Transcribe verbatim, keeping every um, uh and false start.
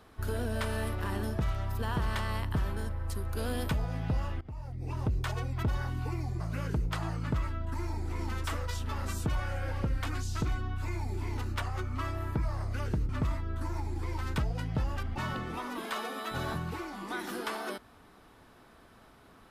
Good, I look fly, I look too good.